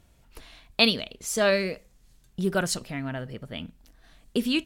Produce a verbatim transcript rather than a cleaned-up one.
Anyway, so you got to stop caring what other people think. If you